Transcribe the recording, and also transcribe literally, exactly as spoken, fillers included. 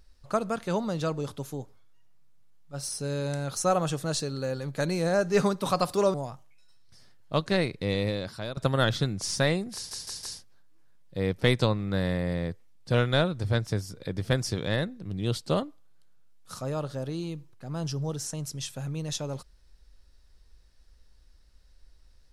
فكرت بركي هم يجربوا يخطفوه بس خسارة ما شفناش الإمكانية هذه وانتوا خطفتوا له. اوكي خيار ثمانية وعشرين ساينس بيتون تيرنر ديفنسيف ديفنسيف اند من يوستون. خيار غريب كمان، جمهور الساينس مش فاهمين ايش هذا الخ...